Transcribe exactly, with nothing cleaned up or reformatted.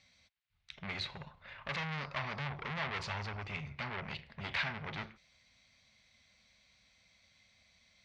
没错。哦，但是哦，那我那我知道这部电影，但我没没看，我就